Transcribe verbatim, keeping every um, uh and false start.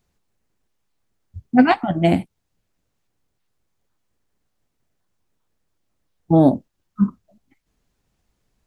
長いもんね。もう。